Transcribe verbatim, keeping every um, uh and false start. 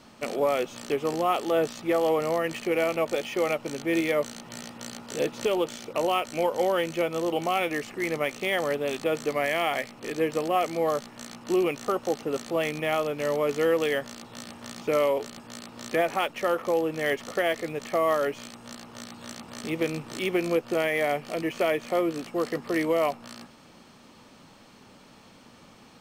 it was. There's a lot less yellow and orange to it. I don't know if that's showing up in the video. It still looks a lot more orange on the little monitor screen of my camera than it does to my eye. There's a lot more blue and purple to the flame now than there was earlier. So that hot charcoal in there is cracking the tars. Even even with my uh, undersized hose, it's working pretty well.